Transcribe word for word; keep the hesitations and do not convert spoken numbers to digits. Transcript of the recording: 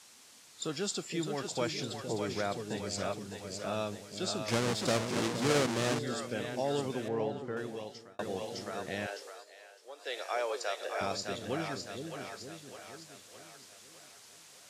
So just a few more questions before we wrap things up. Um, just some general stuff. You're a man who's been all over the world, very well traveled, and one thing I always have to ask is, what is your